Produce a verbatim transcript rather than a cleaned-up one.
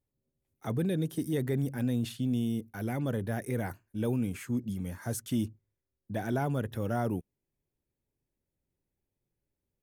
Abin da nake iya gani a nan shi ne alamar da'ira launin shuɗi mai haske da alamar tauraro